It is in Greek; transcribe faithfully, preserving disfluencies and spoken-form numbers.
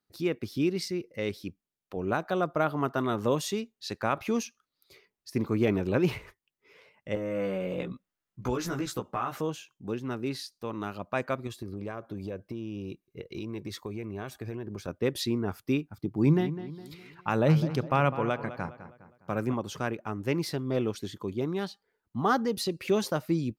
η επιχείρηση έχει πολλά καλά πράγματα να δώσει σε κάποιους, στην οικογένεια δηλαδή. Ε, μπορείς να δεις το πάθος, μπορείς να δεις το να αγαπάει κάποιος τη δουλειά του γιατί είναι της οικογένειάς του και θέλει να την προστατέψει, είναι αυτή, αυτή που είναι, είναι, είναι, είναι αλλά έχει αλλά και πάρα πολλά, πολλά κακά. κακά. Παραδείγματος χάρη, αν δεν είσαι μέλος της οικογένειας, μάντεψε ποιος θα φύγει